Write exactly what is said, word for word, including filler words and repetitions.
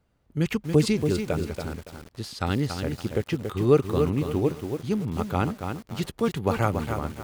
مےٚ چُھ پزی دل تنگ گژھان ز سانہِ سڑکہ پیٹھ چھ غیر قانونی طور یم مکانہٕ یتھ پٲٹھۍ وہراونہٕ یوان۔